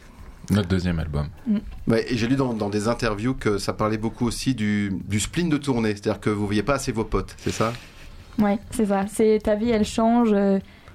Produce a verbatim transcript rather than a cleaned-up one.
Notre deuxième album. Mm. Ouais, et j'ai lu dans, dans des interviews que ça parlait beaucoup aussi du, du spleen de tournée, c'est-à-dire que vous ne voyez pas assez vos potes, c'est ça ? Ouais, c'est ça. C'est, ta vie, elle change. Euh,